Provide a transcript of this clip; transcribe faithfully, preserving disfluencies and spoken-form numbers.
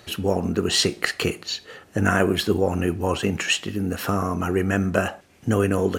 One, there were six kids, and I was the one who was interested in the farm. I remember knowing all the